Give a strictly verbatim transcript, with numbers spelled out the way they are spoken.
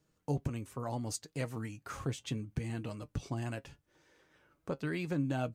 opening for almost every Christian band on the planet. But they're even uh,